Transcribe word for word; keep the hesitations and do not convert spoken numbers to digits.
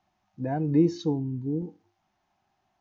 dan disumbu